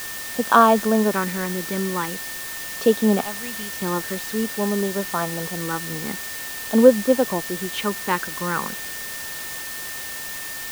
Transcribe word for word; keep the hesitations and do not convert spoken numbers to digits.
His eyes lingered on her in the dim light, taking in every detail of her sweet womanly refinement and loveliness, and with difficulty he choked back a groan.